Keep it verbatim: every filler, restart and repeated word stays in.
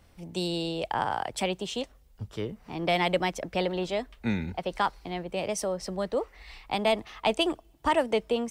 the uh, Charity Shield. Okay. And then ada macam Piala Malaysia, mm. F A Cup and everything like that. So semua tu. And then I think part of the things